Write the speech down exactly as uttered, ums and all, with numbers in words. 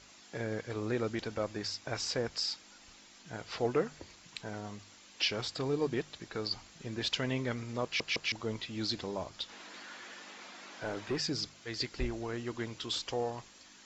uh, a little bit about this assets uh, folder, um, just a little bit, because in this training I'm not going to use it a lot. Uh, this is basically where you're going to store